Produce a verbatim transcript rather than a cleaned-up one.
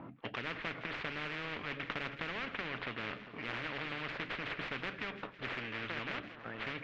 O kadar farklı bir senaryo ve bir karakter var ki ortada. Yani olmaması için hiçbir sebep yok düşündüğünüz zaman. Aynen. Çünkü